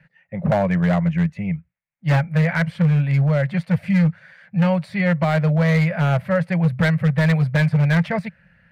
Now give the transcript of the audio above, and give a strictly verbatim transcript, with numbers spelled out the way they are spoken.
and quality Real Madrid team. Yeah, they absolutely were. Just a few notes here, by the way. Uh, first it was Brentford, then it was Benton, and now Chelsea.